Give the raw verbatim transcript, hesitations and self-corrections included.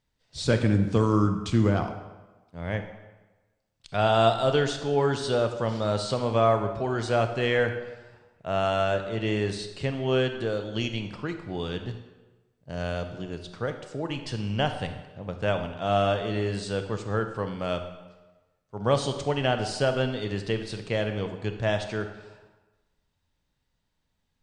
Second and third, two out. All right. Uh, other scores uh, from uh, some of our reporters out there. Uh, it is Kenwood uh, leading Creekwood. Uh, I believe that's correct. Forty to nothing. How about that one? Uh, it is, uh, of course, we heard from uh, from Russell, twenty-nine to seven. It is Davidson Academy over Goodpasture.